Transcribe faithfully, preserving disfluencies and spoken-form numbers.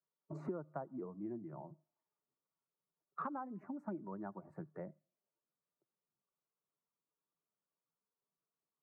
지었다 이 의미는요, 하나님 형상이 뭐냐고 했을 때